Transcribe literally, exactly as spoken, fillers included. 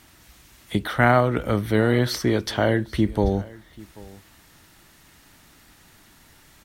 A crowd of variously attired people